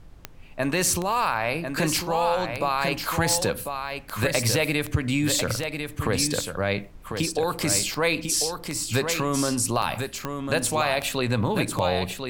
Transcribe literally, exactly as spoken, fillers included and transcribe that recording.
And this lie, and this controlled, lie by, controlled Christoph, by Christoph, the executive producer, the executive producer Christoph, right? Christoph, he orchestrates, right? He orchestrates the Truman's life. The Truman's That's why life. actually the movie That's called